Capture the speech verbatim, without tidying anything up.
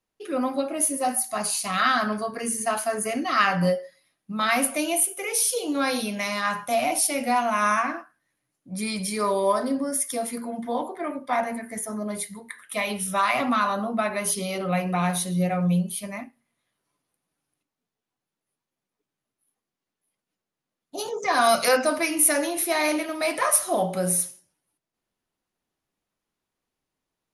eu não vou precisar despachar, não vou precisar fazer nada. Mas tem esse trechinho aí, né? Até chegar lá de, de ônibus, que eu fico um pouco preocupada com a questão do notebook, porque aí vai a mala no bagageiro lá embaixo, geralmente, né? Então, eu tô pensando em enfiar ele no meio das roupas.